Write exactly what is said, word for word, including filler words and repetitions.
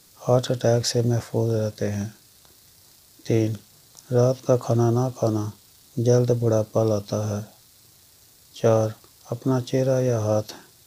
Heart attack से महफूज रहते हैं। तीन, रात का खाना ना खाना, जल्द बुढ़ापा लाता है। चार, अपना चेहरा या हाथ